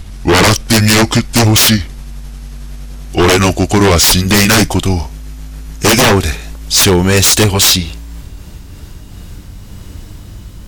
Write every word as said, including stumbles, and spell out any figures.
笑って見送ってほしい。俺の心は死んでいないことを笑顔で証明してほしい。